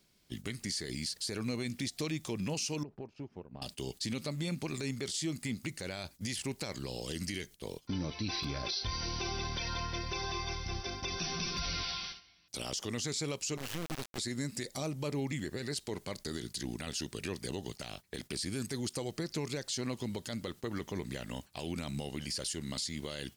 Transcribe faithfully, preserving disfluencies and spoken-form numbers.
El veintiséis será un evento histórico no solo por su formato, sino también por la inversión que implicará disfrutarlo en directo. Noticias. Tras conocerse la absolución del presidente Álvaro Uribe Vélez por parte del Tribunal Superior de Bogotá, el presidente Gustavo Petro reaccionó convocando al pueblo colombiano a una movilización masiva el